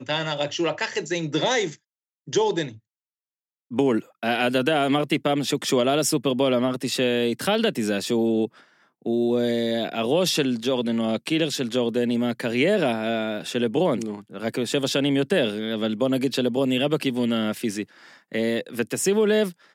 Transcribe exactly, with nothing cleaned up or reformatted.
סנטנה, רק שהוא לקח את זה עם דרייב ג'ורדני. בול. אתה יודע, אמרתי פעם שכשהוא עלה לסופרבול, אמרתי שהתחלתי זה, שהוא הוא, הראש של ג'ורדן, או הקילר של ג'ורדן, עם הקריירה של לברון, רק שבע שנים יותר, אבל בוא נגיד שלברון נראה בכיוון הפיזי. ותשימו לב,